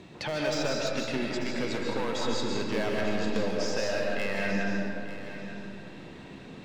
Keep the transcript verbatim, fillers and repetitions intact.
Ton of substitutes because, of course, this is a Japanese-built set, and